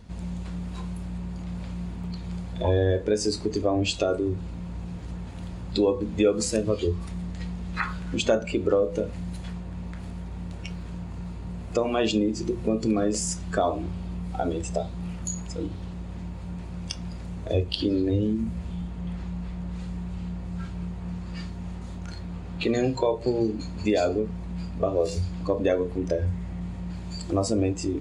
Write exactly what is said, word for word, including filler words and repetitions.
É preciso cultivar um estado do, de observador. Um estado que brota tão mais nítido quanto mais calma a mente está. Sabe? É que nem... Que nem um copo de água barrosa. Um copo de água com terra. A nossa mente